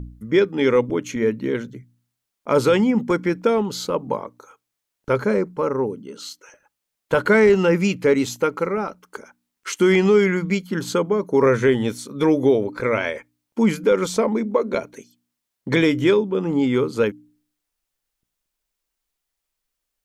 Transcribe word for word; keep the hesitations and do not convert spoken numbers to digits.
в бедной рабочей одежде, а за ним по пятам собака, такая породистая, такая на вид аристократка, что иной любитель собак, уроженец другого края, пусть даже самый богатый, глядел бы на нее завидно.